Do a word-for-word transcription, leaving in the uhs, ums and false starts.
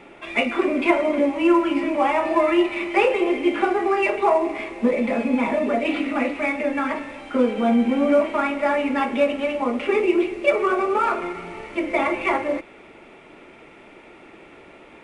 I couldn't tell them the real reason why I'm worried. They think it's because of Leopold. But it doesn't matter whether he's my friend or not, because when Bruno finds out he's not getting any more tribute, he'll run amok. If that happens...